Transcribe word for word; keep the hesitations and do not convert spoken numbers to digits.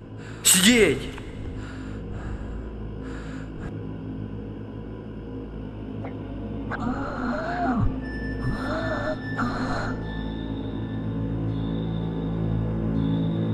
Сидеть!